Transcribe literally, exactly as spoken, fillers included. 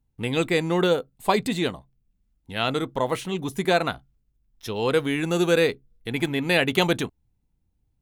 നിങ്ങൾക്ക് എന്നോട് ഫൈറ്റ് ചെയ്യണോ? ഞാനൊരു പ്രൊഫഷണൽ ഗുസ്തിക്കാരനാ! ചോര വീഴുന്നതുവരെ എനിക്ക് നിന്നെ അടിക്കാൻ പറ്റും.